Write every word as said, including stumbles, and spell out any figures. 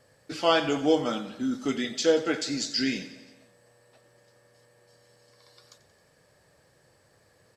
to find a woman who could interpret his dream.